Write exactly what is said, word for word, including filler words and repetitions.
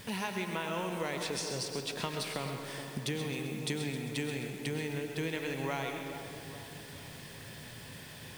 Having my own righteousness, which comes from doing, doing, doing, doing, doing everything right.